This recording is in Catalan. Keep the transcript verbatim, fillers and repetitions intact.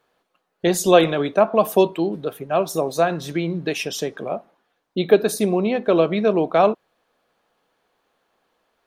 És la inevitable foto de finals dels anys vint d'eixe segle i que testimonia que la vida local